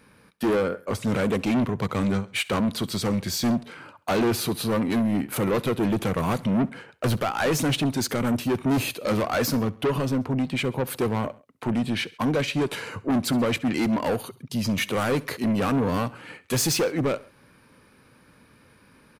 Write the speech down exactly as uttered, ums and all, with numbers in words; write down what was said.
der aus den Reihen der Gegenpropaganda stammt sozusagen. Das sind alles sozusagen irgendwie verlotterte Literaten. Also bei Eisner stimmt das garantiert nicht. Also Eisner war durchaus ein politischer Kopf, der war politisch engagiert und zum Beispiel eben auch diesen Streik im Januar, das ist ja über